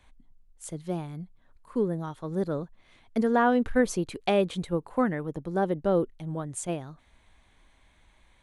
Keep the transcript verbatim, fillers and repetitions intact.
said Van, cooling off a little, and allowing Percy to edge into a corner with the beloved boat and one sail.